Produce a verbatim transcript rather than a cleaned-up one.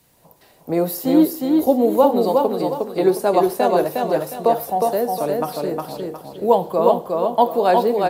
Mais aussi, mais aussi promouvoir, promouvoir nos entreprises, nos entreprises et le savoir-faire de la filière sport française sur les marchés étrangers. Ou encore, ou encore encourager, encourager